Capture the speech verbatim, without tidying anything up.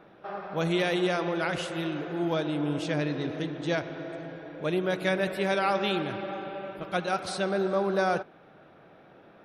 وهي أيام العشر الأول من شهر ذي الحجة، ولمكانتها العظيمة فقد أقسم المولى